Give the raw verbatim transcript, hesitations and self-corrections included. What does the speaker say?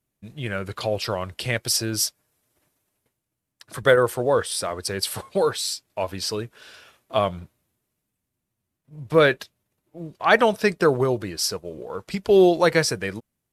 you know, the culture on campuses, for better or for worse. I would say it's for worse, obviously. Um, but I don't think there will be a civil war. People, like I said, they